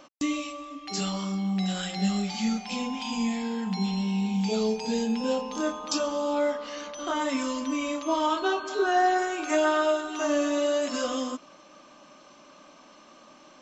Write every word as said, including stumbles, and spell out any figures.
Ding dong, I know you can hear me. Open up the door, I only wanna play a little.